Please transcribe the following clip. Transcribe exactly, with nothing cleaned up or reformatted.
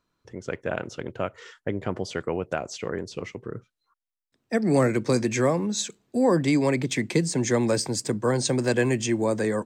things like that. And so I can talk, I can come full circle with that story in Social Proof. Ever wanted to play the drums? Or do you want to get your kids some drum lessons to burn some of that energy while they are